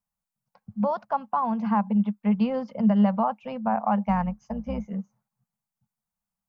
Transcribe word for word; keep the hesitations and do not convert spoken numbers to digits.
Both compounds have been reproduced in the laboratory by organic synthesis.